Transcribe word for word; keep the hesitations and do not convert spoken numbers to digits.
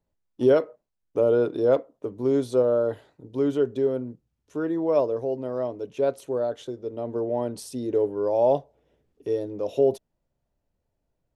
Yep, that is, yep. The Blues are the Blues are doing pretty well. They're holding their own. The Jets were actually the number one seed overall in the whole